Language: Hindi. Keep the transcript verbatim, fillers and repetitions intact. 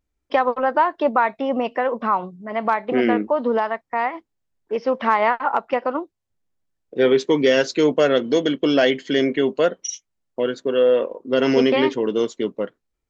क्या बोला था कि बाटी मेकर उठाऊं, मैंने बाटी मेकर हम्म। को धुला रखा है, इसे उठाया, अब क्या करूं? जब इसको गैस के ऊपर रख दो, बिल्कुल लाइट फ्लेम के ऊपर, और इसको र- गर्म होने ठीक के लिए है, छोड़ दो उसके ऊपर।